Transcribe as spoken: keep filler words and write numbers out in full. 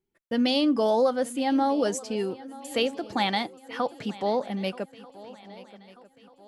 The main goal of a C M O was to save the planet, help people, and make a